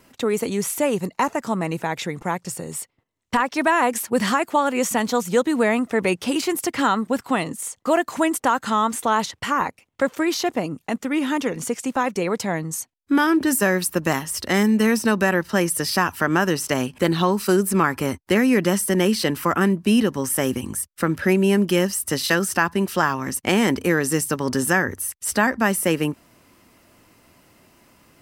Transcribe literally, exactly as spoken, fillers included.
Factories that use safe and ethical manufacturing practices. Pack your bags with high-quality essentials you'll be wearing for vacations to come with Quince. Go to quince.com slash pack for free shipping and three sixty-five day returns. Mom deserves the best, and there's no better place to shop for Mother's Day than Whole Foods Market. They're your destination for unbeatable savings, from premium gifts to show-stopping flowers and irresistible desserts. Start by saving